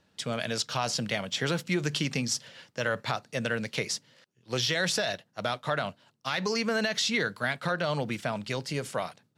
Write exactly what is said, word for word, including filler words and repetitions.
to him and has caused some damage. Here's a few of the key things that are about, and that are in the case. Legere said about Cardone, I believe in the next year, Grant Cardone will be found guilty of fraud.